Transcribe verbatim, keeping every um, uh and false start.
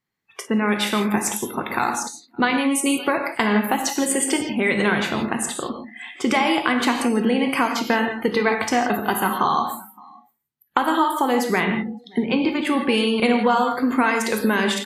to the Norwich Film Festival podcast. My name is Neve Brooke and I'm a festival assistant here at the Norwich Film Festival. Today I'm chatting with Lena Kalcheva, the director of Other Half. Other Half follows Ren, an individual being in a world comprised of merged